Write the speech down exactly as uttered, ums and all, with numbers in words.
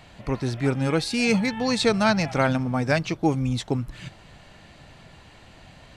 проти збірної Росії відбулися на нейтральному майданчику в Мінську.